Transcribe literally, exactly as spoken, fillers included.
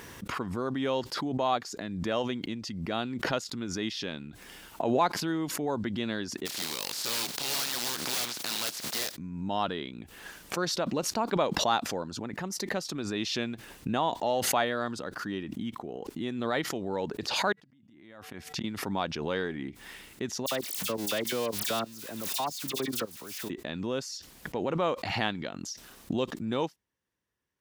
proverbial toolbox and delving into gun customization. A walkthrough for beginners, if you will. So pull on your work gloves and let's get modding. First up, let's talk about platforms. When it comes to customization, not all firearms are created equal. In the rifle world, it's hard to beat the A R fifteen for modularity. It's like the Lego of guns, and the possibilities are virtually endless. But what about handguns? Look no